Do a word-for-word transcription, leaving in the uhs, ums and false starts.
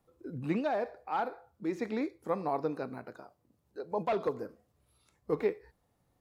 Lingayat are basically from northern Karnataka, bulk of them. Okay.